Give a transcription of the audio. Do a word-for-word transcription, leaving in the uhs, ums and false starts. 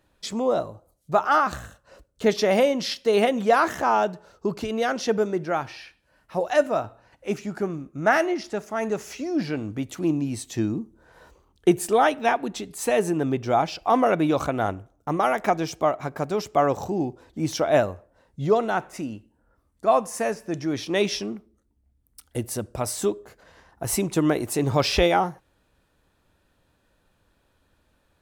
Shmuel, va'ach, keshehen shtehen yachad hu kinyan shebemidrash. However, if you can manage to find a fusion between these two, it's like that which it says in the Midrash, Amar Rabbi Yochanan, Amar HaKadosh Baruch Hu Yisrael, Yonati. God says to the Jewish nation, it's a pasuk, I seem to remember, it's in Hosea,